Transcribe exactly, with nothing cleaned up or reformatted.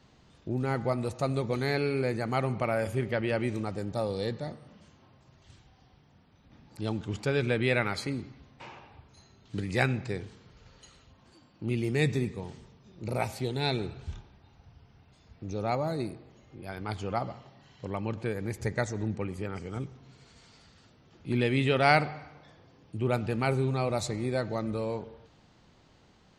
Una, cuando estando con él le llamaron para decir que había habido un atentado de ETA. Y aunque ustedes le vieran así, brillante, milimétrico, racional, lloraba y, y además lloraba por la muerte, en este caso, de un policía nacional. Y le vi llorar durante más de una hora seguida cuando